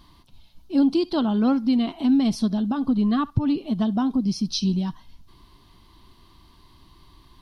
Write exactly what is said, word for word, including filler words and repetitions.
È un titolo all'ordine emesso dal Banco di Napoli e dal Banco di Sicilia.